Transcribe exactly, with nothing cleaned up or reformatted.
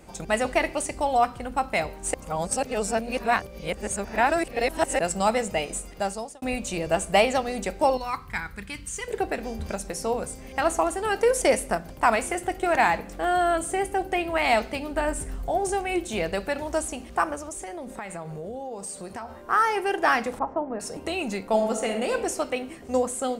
Mas eu quero que você coloque no papel. Das nove às dez, das onze ao meio-dia, das dez ao meio-dia. Coloca, porque sempre que eu pergunto para as pessoas, elas falam assim, não, eu tenho sexta. Tá, mas sexta que horário? Ah, sexta eu tenho, é, eu tenho das onze ao meio-dia. Daí eu pergunto assim, tá, mas você não faz almoço e tal? Ah, é verdade, eu faço almoço. Entende? Como você, nem a pessoa tem noção